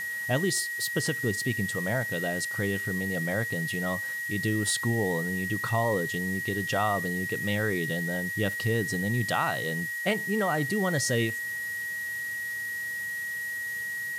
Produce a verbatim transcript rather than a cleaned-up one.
at least specifically speaking to America, that is created for many Americans. You know, you do school and then you do college and you get a job and you get married and then you have kids and then you die. And, and you know, I do want to say